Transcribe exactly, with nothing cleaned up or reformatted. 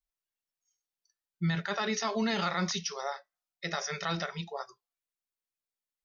Merkataritza gune garrantzitsua da, eta zentral termikoa du.